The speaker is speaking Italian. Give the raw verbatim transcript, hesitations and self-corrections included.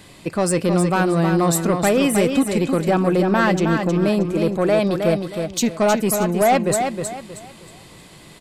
le cose che non vanno nel nostro paese. Tutti ricordiamo le immagini, i commenti, le polemiche circolati sul web